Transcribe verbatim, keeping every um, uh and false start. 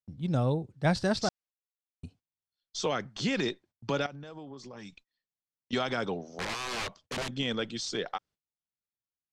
you know, that's that's like. So I get it, but I never was like, yo, I gotta go rob again. Like you said, I